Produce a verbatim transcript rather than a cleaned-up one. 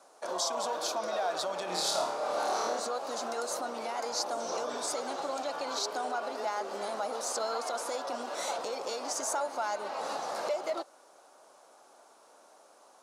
Os seus outros familiares, onde eles estão? Os outros meus familiares estão, eu não sei nem por onde é que eles estão abrigados, né? Mas eu só, eu só sei que eles se salvaram. Perderam